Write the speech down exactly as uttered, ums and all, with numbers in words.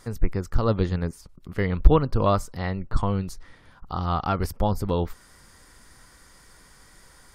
because color vision is very important to us, and cones uh, are responsible